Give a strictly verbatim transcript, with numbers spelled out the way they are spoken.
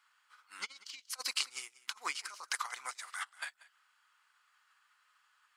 人気行った時に多分生き方って変わりますよね。